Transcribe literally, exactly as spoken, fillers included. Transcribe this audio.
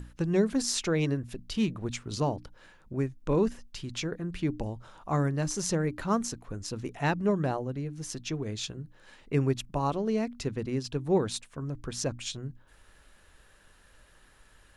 The nervous strain and fatigue which result with both teacher and pupil are a necessary consequence of the abnormality of the situation in which bodily activity is divorced from the perception